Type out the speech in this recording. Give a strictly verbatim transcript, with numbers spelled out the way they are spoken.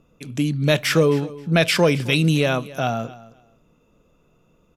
the Metro Metroidvania uh,